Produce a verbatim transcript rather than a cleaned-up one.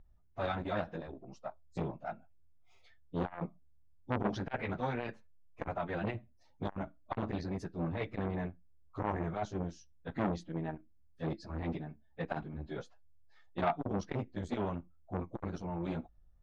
tai ainakin ajattelee uupumusta silloin tällöin. Ja uupumuksen tärkeimmät oireet, kerrataan vielä ne, ne on ammatillisen itsetunnon heikkeneminen, krooninen väsymys ja kyynistyminen, eli semmoinen henkinen etääntyminen työstä. Ja uupumus kehittyy silloin, kun kuormitus on ollut liian